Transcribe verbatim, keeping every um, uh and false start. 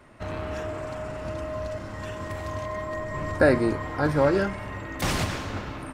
Pegue a joia